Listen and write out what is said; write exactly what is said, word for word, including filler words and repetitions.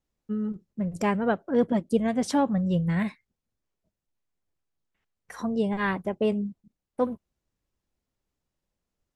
อืมเหมือนกันว่าแบบเออเผื่อกินแล้วจะชอบเหมือนหญิงนะของหญิงอาจจะเป็นต้ม